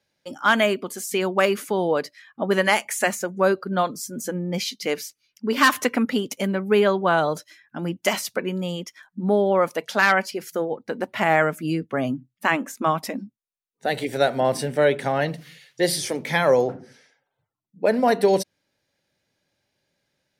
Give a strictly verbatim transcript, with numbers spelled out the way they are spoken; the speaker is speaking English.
unable to see a way forward and with an excess of woke nonsense and initiatives. We have to compete in the real world, and we desperately need more of the clarity of thought that the pair of you bring. Thanks, Martin. Thank you for that, Martin. Very kind. This is from Carol. When my daughter